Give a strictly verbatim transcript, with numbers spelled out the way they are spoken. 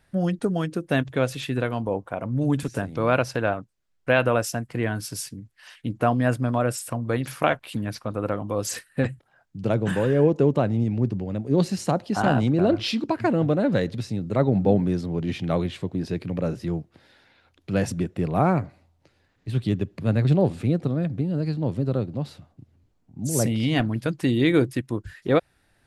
Muito, muito tempo que eu assisti Dragon Ball, cara. Muito tempo. Eu Sim. era, sei lá, pré-adolescente, criança, assim. Então, minhas memórias são bem fraquinhas quanto a Dragon Ball Z. Dragon Ball é outro, é outro anime muito bom, né? E você sabe que esse Ah, anime ele é cara. antigo pra caramba, né, velho? Tipo assim, o Dragon Ball mesmo, o original que a gente foi conhecer aqui no Brasil, pela S B T lá. Isso aqui, de- na década de noventa, né? Bem na década de noventa, era, nossa, moleque. Sim, é muito antigo. Tipo, eu